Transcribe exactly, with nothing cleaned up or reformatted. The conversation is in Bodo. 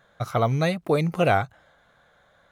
खालामनाय पइन्टफोरा